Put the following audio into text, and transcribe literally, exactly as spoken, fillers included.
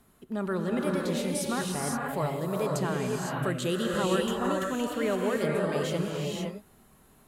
Number limited edition smart bed for a limited time. For J D Power twenty twenty-three award information,